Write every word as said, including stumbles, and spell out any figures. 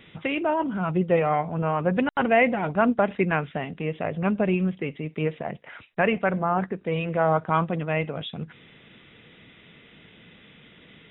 video un webināru veidā gan par finansējumu piesaisti, gan par investīciju piesaisti, arī par mārketinga kampaņu veidošanu.